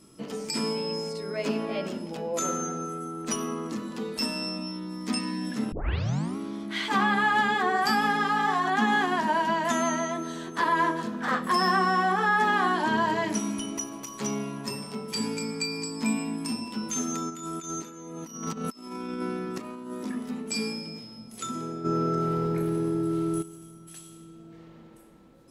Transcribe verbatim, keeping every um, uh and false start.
see straight anymore.